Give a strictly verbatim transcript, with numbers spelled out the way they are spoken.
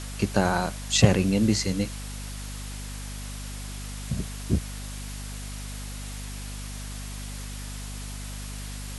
kita sharingin di sini.